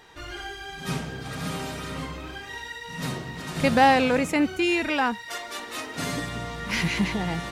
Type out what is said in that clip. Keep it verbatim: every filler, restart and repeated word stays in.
Che bello risentirla.